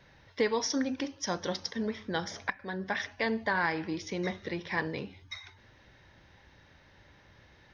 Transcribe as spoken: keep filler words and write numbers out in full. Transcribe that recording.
Fe welsom ni guto dros penwythnos ac mae'n fachgen da i fi sy'n medru canu.